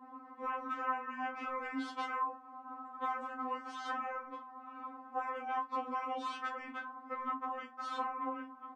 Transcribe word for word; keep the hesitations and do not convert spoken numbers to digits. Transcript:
Running up the little street in the bright sunlight.